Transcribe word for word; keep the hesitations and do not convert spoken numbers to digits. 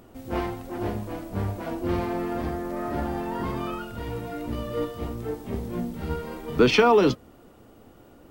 The shell is